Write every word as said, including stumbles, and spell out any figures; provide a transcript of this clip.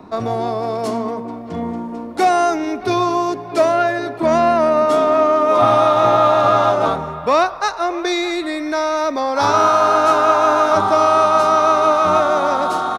con tutto il cuore, bambini innamorati.